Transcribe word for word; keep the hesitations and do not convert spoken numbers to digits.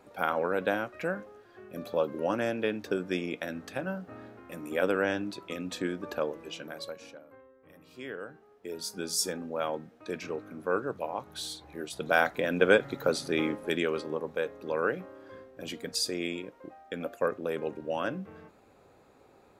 power adapter and plug one end into the antenna and the other end into the television as I showed. And here is the Zinwell digital converter box. Here's the back end of it because the video is a little bit blurry. As you can see in the part labeled one,